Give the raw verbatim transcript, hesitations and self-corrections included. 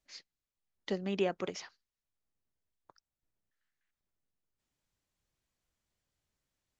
Entonces me iría por esa.